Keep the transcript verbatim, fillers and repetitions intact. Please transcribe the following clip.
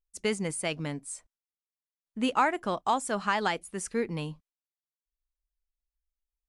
business segments. The article also highlights the scrutiny